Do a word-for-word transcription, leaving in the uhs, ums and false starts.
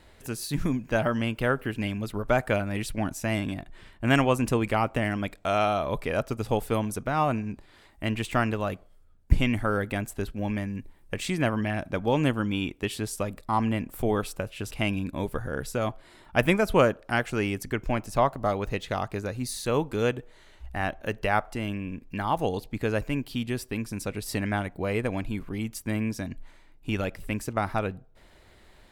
It's assumed that our main character's name was Rebecca, and they just weren't saying it. And then it wasn't until we got there, and I'm like, uh, okay, that's what this whole film is about, and and just trying to like pin her against this woman that she's never met, that we'll never meet. That's just like omniscient force that's just hanging over her. So I think that's what actually it's a good point to talk about with Hitchcock, is that he's so good at adapting novels, because I think he just thinks in such a cinematic way that when he reads things and he like thinks about how to